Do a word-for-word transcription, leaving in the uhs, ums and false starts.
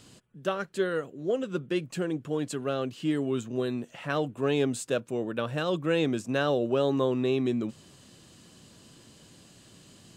Doctor, one of the big turning points around here was when Hal Graham stepped forward. Now, Hal Graham is now a well-known name in the